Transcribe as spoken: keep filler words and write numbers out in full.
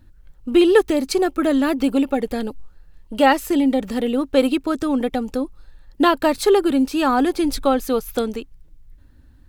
Bill తెరిచినప్పుడల్లా దిగులు పడతాను. Gas cylinder ధరలు పెరిగిపోతూ ఉండటంతో నా ఖర్చుల గురించి ఆలోచించుకోవాల్సి వస్తోంది.